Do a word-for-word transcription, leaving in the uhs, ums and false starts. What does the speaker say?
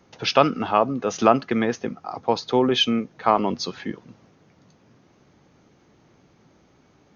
bestanden haben, das Land gemäß dem apostolischen Kanon zu führen.